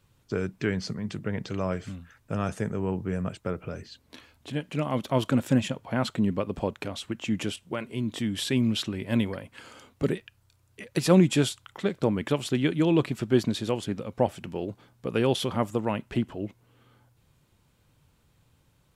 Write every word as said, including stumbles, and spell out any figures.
uh, doing something to bring it to life, mm. then I think the world will be a much better place. Do you know, do you know I was, I was going to finish up by asking you about the podcast, which you just went into seamlessly anyway, but it it's only just clicked on me, because obviously you're, you're looking for businesses, obviously, that are profitable, but they also have the right people.